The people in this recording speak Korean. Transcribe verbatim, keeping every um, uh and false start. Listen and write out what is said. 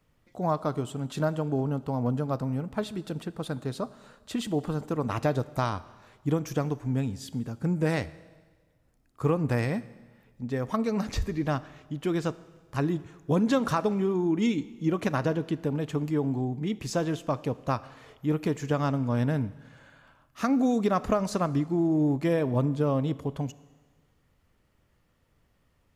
공학과 교수는 지난 정부 오 년 동안 원전 가동률은 팔십이 점 칠 퍼센트에서 칠십오 퍼센트로 낮아졌다. 이런 주장도 분명히 있습니다. 근데, 그런데, 이제 환경단체들이나 이쪽에서 달리 원전 가동률이 이렇게 낮아졌기 때문에 전기요금이 비싸질 수밖에 없다. 이렇게 주장하는 거에는 한국이나 프랑스나 미국의 원전이 보통